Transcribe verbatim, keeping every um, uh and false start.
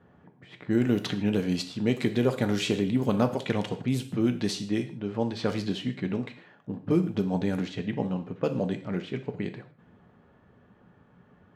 puisque le tribunal avait estimé que dès lors qu'un logiciel est libre, n'importe quelle entreprise peut décider de vendre des services dessus, que donc on peut demander un logiciel libre, mais on ne peut pas demander un logiciel propriétaire.